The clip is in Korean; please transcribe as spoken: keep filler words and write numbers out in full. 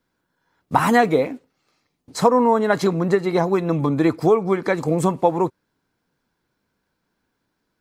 만약에 서른 의원이나 지금 문제 제기하고 있는 분들이 구월 구일까지 공선법으로